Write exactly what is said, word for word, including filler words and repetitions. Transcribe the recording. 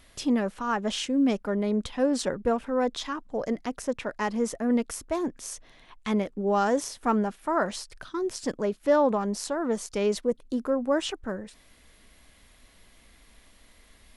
In eighteen oh five, a shoemaker named Tozer built her a chapel in Exeter at his own expense, and it was, from the first, constantly filled on service days with eager worshippers.